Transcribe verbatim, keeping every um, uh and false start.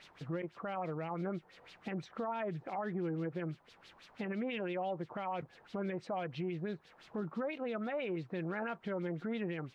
a great crowd around them, and scribes arguing with him. And immediately all the crowd, when they saw Jesus, were greatly amazed and ran up to him and greeted him.